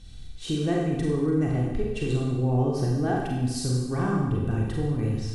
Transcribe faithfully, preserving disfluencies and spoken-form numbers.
She led me to a room that had pictures on the walls and left me surrounded by toys.